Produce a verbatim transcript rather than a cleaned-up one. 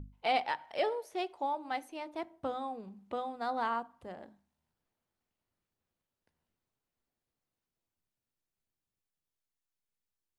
É, eu não sei como, mas tem até pão, pão na lata.